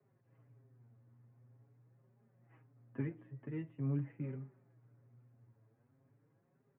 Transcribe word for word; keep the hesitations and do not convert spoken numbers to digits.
тридцать третий мультфильм.